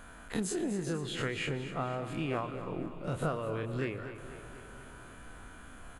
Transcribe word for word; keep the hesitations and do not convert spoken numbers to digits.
Consider his illustration of Iago, Othello, and Lear.